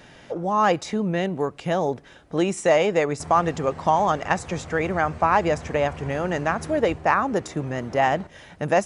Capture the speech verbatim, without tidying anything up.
Why two men were killed. Police say they responded to a call on Esther Street around five yesterday afternoon, and that's where they found the two men dead. Invest